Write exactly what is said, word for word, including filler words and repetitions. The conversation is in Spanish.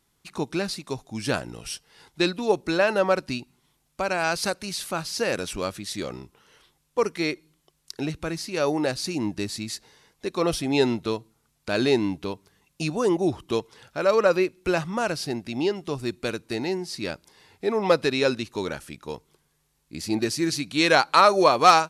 discos clásicos cuyanos del dúo Plana Martí para satisfacer su afición, porque les parecía una síntesis de conocimiento, talento y buen gusto a la hora de plasmar sentimientos de pertenencia en un material discográfico. Y sin decir siquiera agua va,